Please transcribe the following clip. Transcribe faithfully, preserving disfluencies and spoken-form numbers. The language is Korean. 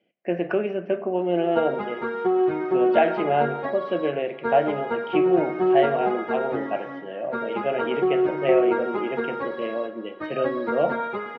그래서 거기서 듣고 보면은 이제 그 짧지만 코스별로 이렇게 다니면서 기구 사용하는 방법을 가르쳐줘요. 뭐 이거는 이렇게 쓰세요. 이거는 이렇게 쓰세요. 이제 저런 거.